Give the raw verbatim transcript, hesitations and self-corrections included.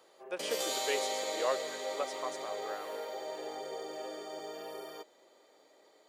That shifted the basis of the argument to less hostile ground.